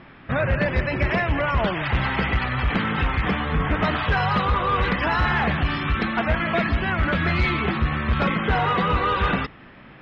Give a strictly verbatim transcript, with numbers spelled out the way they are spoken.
Heard it and you think I am wrong. Cause I'm so tired of everybody staring at me. I'm so